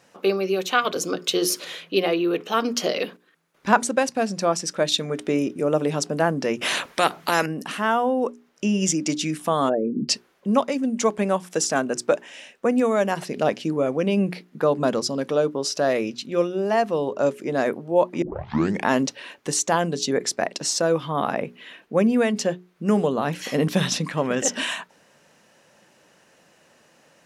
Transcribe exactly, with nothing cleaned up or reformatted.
being with your child as much as, you know, you would plan to. Perhaps the best person to ask this question would be your lovely husband, Andy. But um, how easy did you find, not even dropping off the standards, but when you're an athlete like you were, winning gold medals on a global stage, your level of, you know, what you're doing and the standards you expect are so high. When you enter normal life, in inverted commas,